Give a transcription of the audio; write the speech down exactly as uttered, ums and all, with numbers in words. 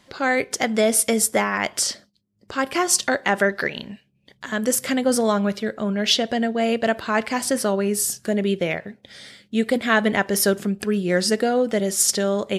part of this is that podcasts are evergreen. Um, this kind of goes along with your ownership in a way, but a podcast is always going to be there. You can have an episode from three years ago that is still a